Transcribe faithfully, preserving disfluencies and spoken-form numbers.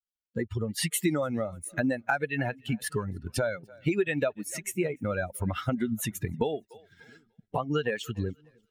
They put on sixty-nine runs, and then Aberdeen had to keep scoring with the tail. He would end up with sixty-eight not out from one hundred sixteen balls. Bangladesh would limp